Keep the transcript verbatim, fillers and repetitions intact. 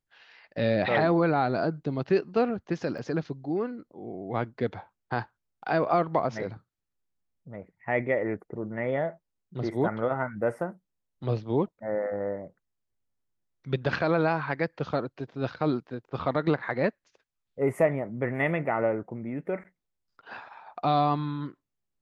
آه، طيب. حاول على قد ما تقدر تسأل أسئلة في الجون وهتجيبها. ها، أو أربع ماشي. أسئلة. ماشي، حاجة إلكترونية مظبوط. بيستعملوها هندسة. مظبوط. آه، بتدخلها لها حاجات تخر... تتدخل تخرج لك حاجات. إيه، ثانية، برنامج على الكمبيوتر. أم